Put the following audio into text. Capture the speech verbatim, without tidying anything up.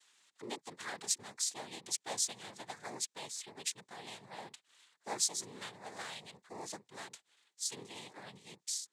This next slide is passing over the hose base which Napoleon had. Horses and men were lying in pools of blood, sinking on hips.